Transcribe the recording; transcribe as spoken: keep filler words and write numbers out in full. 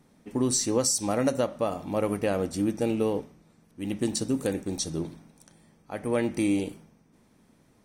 ఇప్పుడు శివస్మరణ తప్ప మరొకటి ఆమె జీవితంలో వినిపించదు, కనిపించదు. అటువంటి